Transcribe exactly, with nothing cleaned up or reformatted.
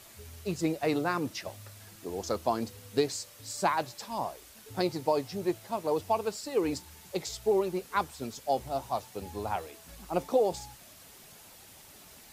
eating a lamb chop. You'll also find this sad tie, painted by Judith Kudlow as part of a series exploring the absence of her husband, Larry. And of course,